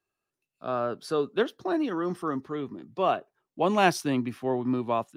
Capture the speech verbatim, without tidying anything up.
Uh, so there's plenty of room for improvement. But one last thing before we move off